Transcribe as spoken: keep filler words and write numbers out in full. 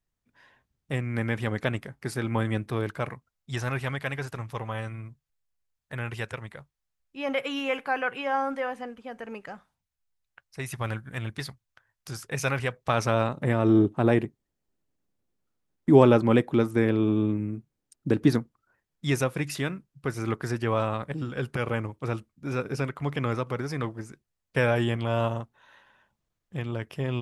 en energía mecánica, que es el movimiento del carro. Y esa energía mecánica se transforma en, en energía térmica. ¿Y, en- y el calor? ¿Y a dónde va esa energía térmica? Se disipa en el, en el piso. Entonces, esa energía pasa eh, al, al aire o a las moléculas del, del piso. Y esa fricción, pues es lo que se lleva el, el terreno. O sea, el- esa, esa como que no desaparece, sino pues queda ahí en la, en la que,